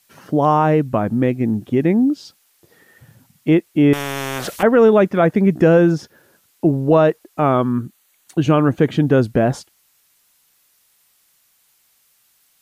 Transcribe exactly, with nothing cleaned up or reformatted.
Fly by Megan Giddings. It is, I really liked it. I think it does what um, genre fiction does best.